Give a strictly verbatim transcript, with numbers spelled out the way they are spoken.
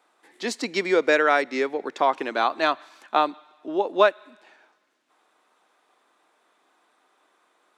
Just to give you a better idea of what we're talking about. Now, um, what, what